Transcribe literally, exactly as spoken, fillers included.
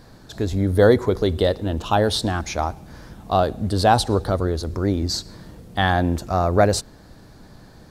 because you very quickly get an entire snapshot. Uh, disaster recovery is a breeze, and uh, Redis